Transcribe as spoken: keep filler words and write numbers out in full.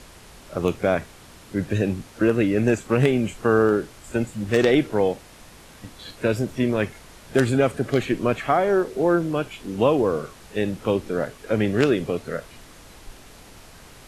I look back. We've been really in this range for since mid-April. It just doesn't seem like there's enough to push it much higher or much lower in both directions. I mean, really in both directions.